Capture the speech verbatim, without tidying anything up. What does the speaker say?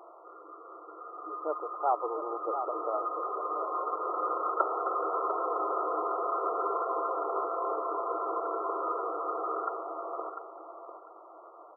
You have to top it a little bit sometimes.